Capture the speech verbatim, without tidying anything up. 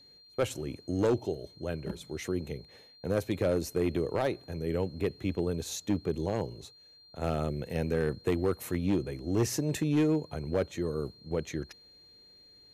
especially local lenders, were shrinking. And that's because they do it right and they don't get people into stupid loans. Um, and they're they work for you. They listen to you on what you're what you're